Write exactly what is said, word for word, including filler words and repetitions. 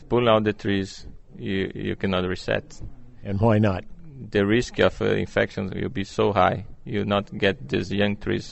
Pull out the trees, you you cannot reset. And why not? The risk of uh, infection will be so high. You not get these young trees